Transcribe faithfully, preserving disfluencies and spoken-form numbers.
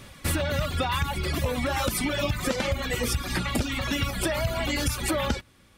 Survive or else we'll vanish, completely vanish from